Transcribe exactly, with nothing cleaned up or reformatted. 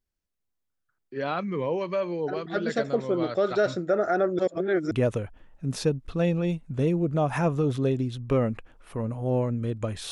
يا عم ما هو بقى هو انا بقى ما بيقول بحبش لك انا ادخل في ما النقاش ده بستحمل. عشان ده انا انا بالنسبه لي together and said plainly they would not have those ladies burnt for an horn made by